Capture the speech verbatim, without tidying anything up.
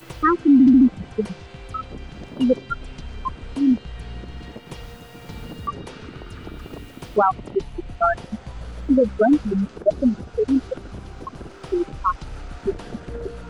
While the garden, he was running in the second